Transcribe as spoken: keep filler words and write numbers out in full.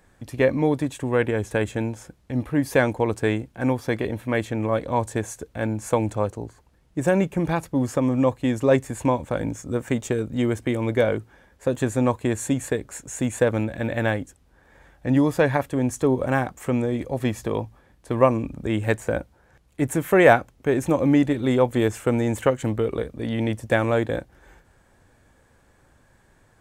To get more digital radio stations, improve sound quality and also get information like artist and song titles. It's only compatible with some of Nokia's latest smartphones that feature U S B on the go, such as the Nokia C six, C seven and N eight. And you also have to install an app from the Ovi store to run the headset. It's a free app, but it's not immediately obvious from the instruction booklet that you need to download it.